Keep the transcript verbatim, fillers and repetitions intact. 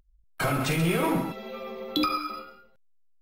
Continue.